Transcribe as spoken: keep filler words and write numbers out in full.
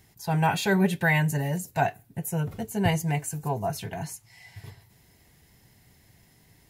So I'm not sure which brands it is, but it's a, it's a nice mix of gold luster dust.